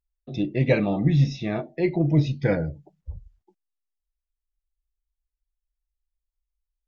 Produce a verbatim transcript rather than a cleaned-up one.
était également musicien et compositeur.